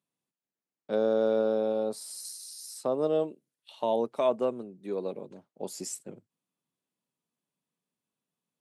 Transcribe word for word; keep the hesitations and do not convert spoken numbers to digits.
Ee, sanırım halka ada mı diyorlar ona o sistemi.